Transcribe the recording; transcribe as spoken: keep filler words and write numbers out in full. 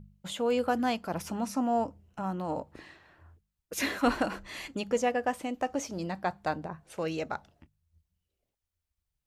醤油がないからそもそも、あの、肉じゃがが選択肢になかったんだ、そういえば。